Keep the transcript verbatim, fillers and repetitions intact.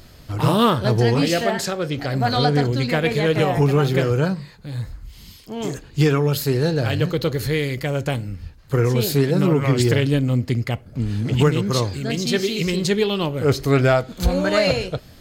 Ah, ja pensava dir que ara queda allò. Us vaig veure? I era l'estrella allà. Allò que toca fer cada tant. Però era l'estrella de lo que hi havia. No, l'estrella no en tinc cap. I menys a Vilanova. Estrellat. Hombre!